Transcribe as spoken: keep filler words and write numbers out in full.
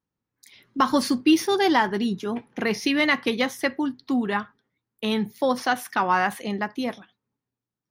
Bajo su piso de ladrillo reciben aquella sepultura en fosas cavadas en la tierra.